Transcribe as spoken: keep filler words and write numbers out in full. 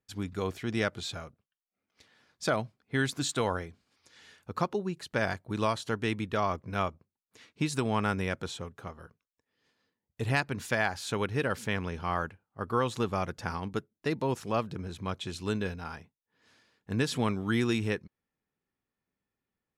as we go through the episode. So, here's the story. A couple weeks back, we lost our baby dog, Nub. He's the one on the episode cover. It happened fast, so it hit our family hard. Our girls live out of town, but they both loved him as much as Linda and I. And this one really hit me.